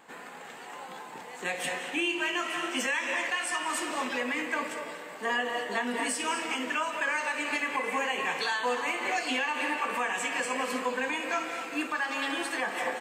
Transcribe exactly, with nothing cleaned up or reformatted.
Y bueno, si se dan cuenta, somos un complemento. La, la nutrición entró, pero ahora también viene por fuera, hija. Claro. Por dentro y ahora viene por fuera. Así que somos un complemento. Y para mi industria,